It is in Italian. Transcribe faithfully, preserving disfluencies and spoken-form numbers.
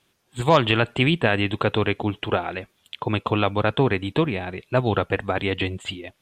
Svolge l'attività di educatore culturale; come collaboratore editoriale lavora per varie agenzie.